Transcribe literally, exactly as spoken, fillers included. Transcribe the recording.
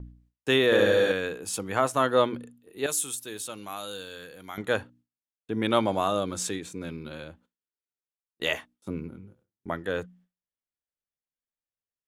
Det, øh, som vi har snakket om, jeg synes, det er sådan meget øh, manga. Det minder mig meget om at se sådan en, øh, ja, sådan en manga